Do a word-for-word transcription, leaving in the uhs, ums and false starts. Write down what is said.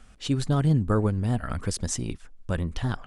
She was not in Berwin Manor on Christmas Eve, but in town.